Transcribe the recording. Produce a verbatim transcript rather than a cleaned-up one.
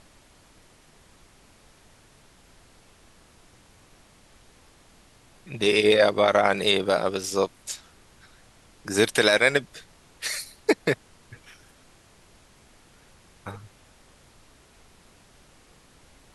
دي ايه عبارة عن ايه بقى بالظبط؟ جزيرة الأرانب؟